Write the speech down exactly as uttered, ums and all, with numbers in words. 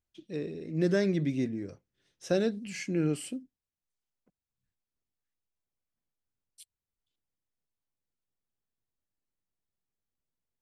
e, neden gibi geliyor. Sen ne düşünüyorsun?